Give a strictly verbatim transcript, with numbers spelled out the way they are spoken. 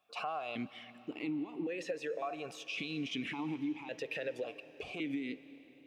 time. In what ways has your audience changed, and how have you had to kind of like pivot